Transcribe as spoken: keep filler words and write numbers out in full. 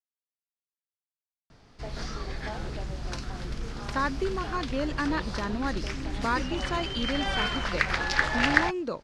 ᱥᱟᱹᱨᱫᱤ ᱢᱟᱦᱟ ᱜᱮᱞ ᱟᱱᱟᱜ ᱡᱟᱱᱩᱣᱟᱨᱤ ᱵᱟᱨᱜᱮᱥᱟᱭ ᱤᱨᱟᱹᱞ ᱥᱟᱹᱦᱤᱛ ᱨᱮ ᱞᱩᱣᱟᱝ ᱫᱚ